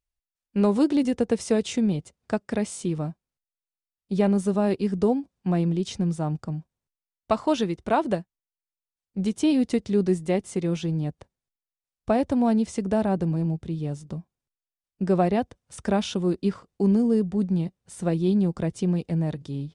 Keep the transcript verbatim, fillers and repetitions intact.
Но выглядит это все очуметь, как красиво. Я называю их дом моим личным замком. Похоже ведь, правда? Детей у тети Люды с дядь Сережей нет. Поэтому они всегда рады моему приезду. Говорят, скрашиваю их унылые будни своей неукротимой энергией.